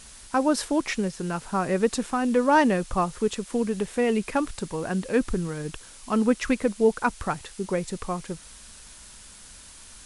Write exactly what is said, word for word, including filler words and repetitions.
I was fortunate enough, however, to find a rhino path which afforded a fairly comfortable and open road on which we could walk upright the greater part of